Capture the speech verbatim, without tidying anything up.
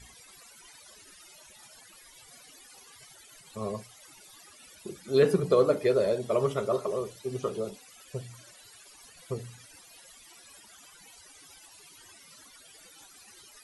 اه، لسه كنت اقول لك كده، يعني طالما شغال خلاص سيبه شغال.